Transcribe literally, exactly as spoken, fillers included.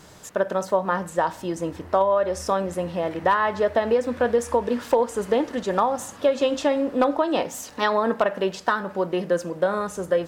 para transformar desafios em vitórias, sonhos em realidade e até mesmo para descobrir forças dentro de nós que a gente não conhece. É um ano para acreditar no poder das mudanças, da